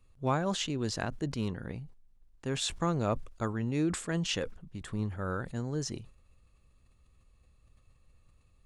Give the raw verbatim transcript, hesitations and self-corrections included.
While she was at the deanery, there sprung up a renewed friendship between her and Lizzie.